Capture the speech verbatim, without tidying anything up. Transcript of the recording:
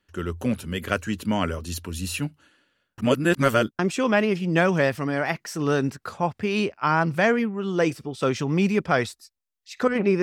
que le compte met gratuitement à leur disposition. I'm sure many of you know her from her excellent copy and very relatable social media posts. She's currently the